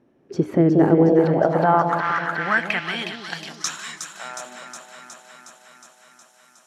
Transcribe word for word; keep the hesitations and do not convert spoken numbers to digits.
امتثال لأوامر الإغلاق وكمان